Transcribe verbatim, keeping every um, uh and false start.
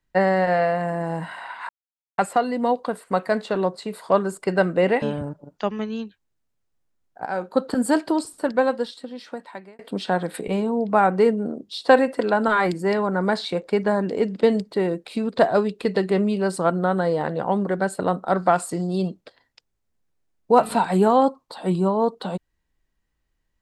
آآ حصل لي موقف ما كانش لطيف خالص كده امبارح. إيه؟ طمنيني. آآ كنت نزلت وسط البلد أشتري شوية حاجات ومش عارف إيه، وبعدين اشتريت اللي أنا عايزاه وأنا ماشية كده، لقيت بنت كيوتة أوي كده جميلة صغننة يعني عُمر مثلًا أربع سنين. واقفة إمم. عياط، عياط، عي